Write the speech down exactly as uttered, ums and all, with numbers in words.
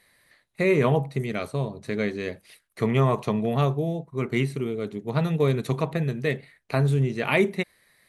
해외 영업팀이라서 제가 이제 경영학 전공하고 그걸 베이스로 해가지고 하는 거에는 적합했는데 단순히 이제 아이템